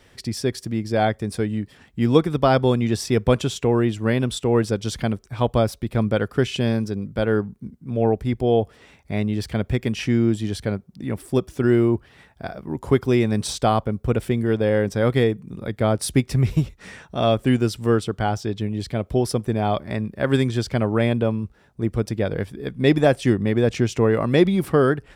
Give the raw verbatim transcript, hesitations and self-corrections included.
sixty-six to be exact. And so you you look at the Bible and you just see a bunch of stories, random stories that just kind of help us become better Christians and better moral people. And you just kind of pick and choose. You just kind of, you know, flip through uh, quickly and then stop and put a finger there and say, okay, like, God, speak to me uh, through this verse or passage. And you just kind of pull something out, and everything's just kind of randomly put together. If, if maybe that's your, maybe that's your story, or maybe you've heard